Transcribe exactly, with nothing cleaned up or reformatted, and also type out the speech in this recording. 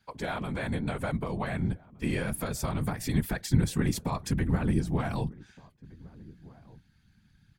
Down, and then in November, when the uh, first sign of vaccine effectiveness really sparked a big rally as well.